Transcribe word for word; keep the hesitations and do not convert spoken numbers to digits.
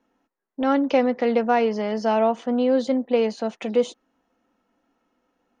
Non-chemical devices are often used in place of traditional